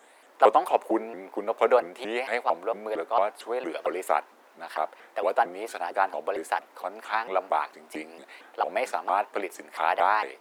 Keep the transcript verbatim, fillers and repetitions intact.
เราต้องขอบคุณคุณนพดลที่ให้ความร่วมมือแล้วก็ช่วยเหลือบริษัทนะครับแต่ว่าตอนนี้สถานการณ์ของบริษัทค่อนข้างลำบากจริงๆเราไม่สามารถผลิตสินค้าได้